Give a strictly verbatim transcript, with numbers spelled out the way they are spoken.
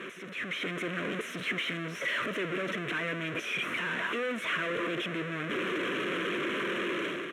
institutions and how institutions, what their built environment uh, is, how they can be more